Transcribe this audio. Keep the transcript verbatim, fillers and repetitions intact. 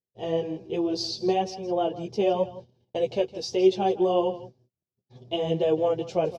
and it was masking a lot of detail, and it kept the stage height low, and I wanted to try to